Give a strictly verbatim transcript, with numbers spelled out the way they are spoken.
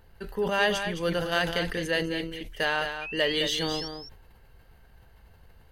Ce courage lui vaudra quelques années plus tard la Légion.